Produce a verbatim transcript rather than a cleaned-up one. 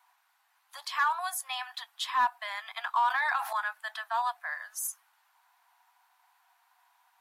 The town was named Chapin in honor of one of the developers.